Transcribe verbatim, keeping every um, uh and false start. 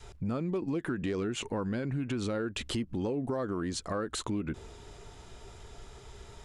None but liquor dealers or men who desire to keep low groggeries are excluded.